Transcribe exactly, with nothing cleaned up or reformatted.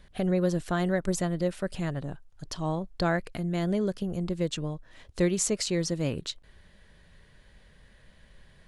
Henry was a fine representative for Canada, a tall, dark, and manly-looking individual, thirty-six years of age.